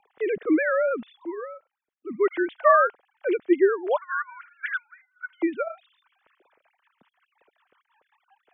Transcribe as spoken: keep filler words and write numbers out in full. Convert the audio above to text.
in a chimera obscura, the butcher's cart, and a figure of one of our own family amuse us.